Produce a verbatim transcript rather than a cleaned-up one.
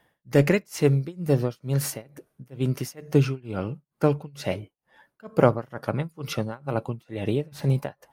Decret cent vint de dos mil set, de vint-i-set de juliol, del Consell, que aprova el Reglament Funcional de la Conselleria de Sanitat.